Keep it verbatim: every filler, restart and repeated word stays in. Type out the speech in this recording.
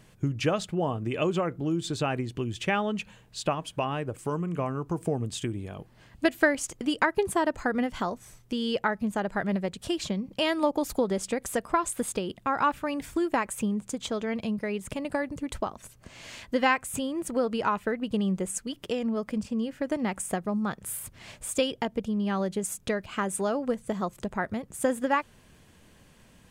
who just won the Ozark Blues Society's Blues Challenge, stops by the Furman Garner Performance Studio. But first, the Arkansas Department of Health, the Arkansas Department of Education, and local school districts across the state are offering flu vaccines to children in grades kindergarten through twelfth. The vaccines will be offered beginning this week and will continue for the next several months. State epidemiologist Dirk Haslow with the Health Department says the vaccine